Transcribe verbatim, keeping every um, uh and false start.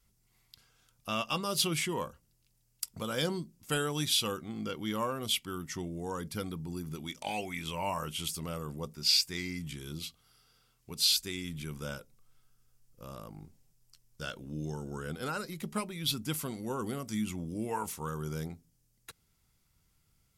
Uh, I'm not so sure, but I am fairly certain that we are in a spiritual war. I tend to believe that we always are. It's just a matter of what the stage is, what stage of that um, that war we're in. And I, you could probably use a different word. We don't have to use war for everything.